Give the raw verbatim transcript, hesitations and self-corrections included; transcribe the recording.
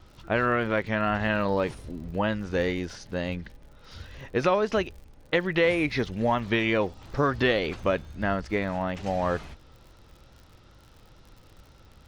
I don't know if I cannot handle like Wednesday's thing. It's always like every day it's just one video per day, but now it's getting like more.